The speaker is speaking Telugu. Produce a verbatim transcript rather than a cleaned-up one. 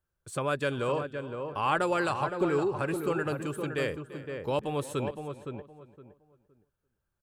సమాజంలో ఆడవాళ్ల హక్కులు హరిస్తుండడం చూస్తుంటే కోపమొస్తుంది.